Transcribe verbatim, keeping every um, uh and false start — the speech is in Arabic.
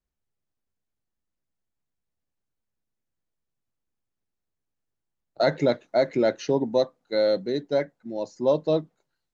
اكلك اكلك شربك، آه، بيتك، مواصلاتك،